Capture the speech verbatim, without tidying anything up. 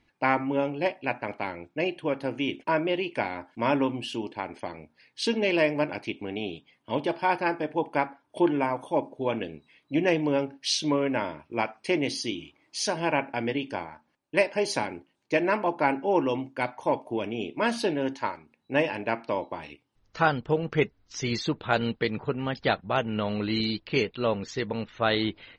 ตามเมืองและรัฐต่างๆในทั่วทวีปอเมริกามาลมสู่ทานฟังซึ่งในแรงวันอาทิตย์มื้อนี้เฮาจะพาท่านไปพบกับคนลาวครอบครัวหนึ่งอยู่ในเมืองสเมอร์นารัฐเทนเนสซีสหรัฐอเมริกาและไพศาลจะนำเอาการโอ้ลมกับครอบครัวนี้มาเสนอท่านในอันดับต่อไปท่านพงเพชรศรีสุพรรณเป็นคนมาจากบ้านหนองลีเขตหลองเซบังไฟ